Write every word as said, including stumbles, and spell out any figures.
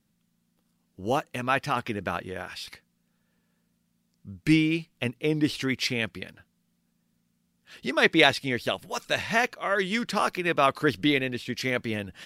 What am I talking about, you ask? Be an industry champion. You might be asking yourself, what the heck are you talking about, Chris, be an industry champion?